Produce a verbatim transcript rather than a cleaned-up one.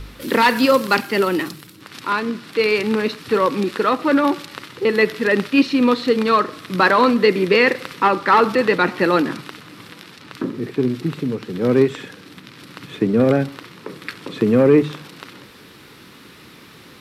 Radio Barcelona. Ante nuestro micrófono, el excelentísimo señor Barón de Viver, alcalde de Barcelona. Excelentísimos señores, señora, señores,